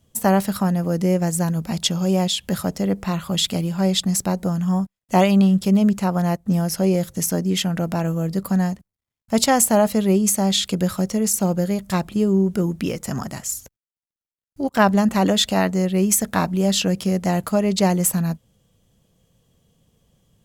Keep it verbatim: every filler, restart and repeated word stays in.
از طرف خانواده و زن و بچه‌هایش به خاطر پرخاشگری‌هایش نسبت به آنها در عین اینکه نمی‌تواند نیازهای اقتصادیشان را برآورده کند و چه از طرف رئیسش که به خاطر سابقه قبلی او به او بی‌اعتماد است. او قبلا تلاش کرده رئیس قبلیش را که در کار جعل سند